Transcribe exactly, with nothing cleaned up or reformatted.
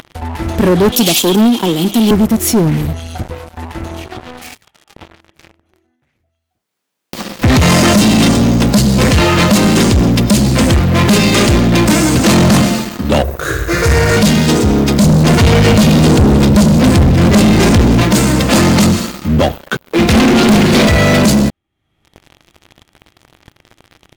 Prodotti da forni a lenta lievitazione.